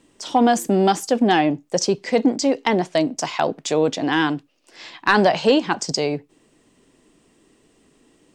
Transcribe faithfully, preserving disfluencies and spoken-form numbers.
Thomas must have known that he couldn't do anything to help George and Anne, and that he had to do